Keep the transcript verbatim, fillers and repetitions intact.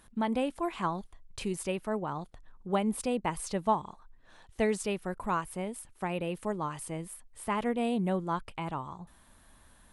Monday for health, Tuesday for wealth, Wednesday best of all. Thursday for crosses, Friday for losses, Saturday no luck at all.